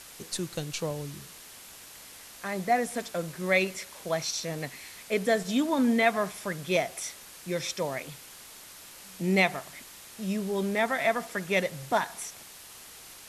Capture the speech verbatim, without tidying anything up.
to control you? I, that is such a great question. It does. You will never forget your story. Never. You will never, ever forget it. But